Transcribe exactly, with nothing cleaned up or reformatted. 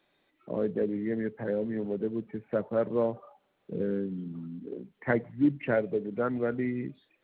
آقای دبیری هم یه پیامی اومده بود که سفر را تکذیب کرده بودن ولی